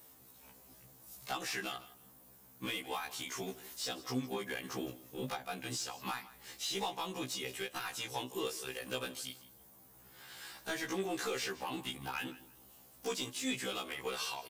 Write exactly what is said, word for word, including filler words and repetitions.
当时呢，美国啊提出向中国援助五百万吨小麦，希望帮助解决大饥荒饿死人的问题。但是中共特使王炳南不仅拒绝了美国的好